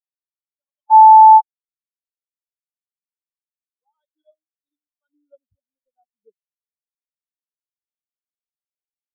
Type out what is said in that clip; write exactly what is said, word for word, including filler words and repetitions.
waajuram Sëriñ Faliilu la mu Seex Murtadaa tudde